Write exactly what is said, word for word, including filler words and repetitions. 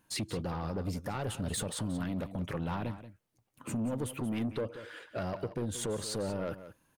sito da, da visitare, su una risorsa online da controllare, su un nuovo strumento uh, open source uh,